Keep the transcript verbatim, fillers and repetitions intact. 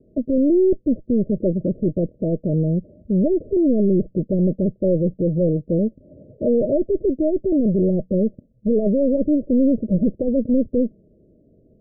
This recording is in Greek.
Τα πολύ πιστούς, αυτό που σας είπα ότι θα έκανα, δεν ξεμιαλίστηκα με καστέδες και βόλτες. Έπαιξε και έκανα ντουλάπες, δηλαδή εγώ αυτή τη στιγμή στις καστέδες μέχρι